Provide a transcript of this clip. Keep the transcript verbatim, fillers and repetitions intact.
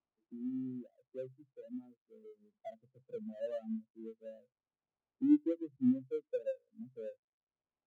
sí, sí hay sistemas de, para que se promuevan, así, o sea, sí, sí hay crecimiento, pero no sé,